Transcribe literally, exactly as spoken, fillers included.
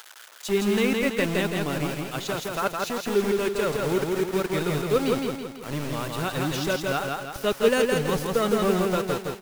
चेन्नई ते कन्याकुमारी अशा सातशे किलोमीटरच्या रोड ट्रिपवर गेलो होतो मी आणि माझ्या आयुष्यातला सगळ्यात मस्त अनुभव होता तो.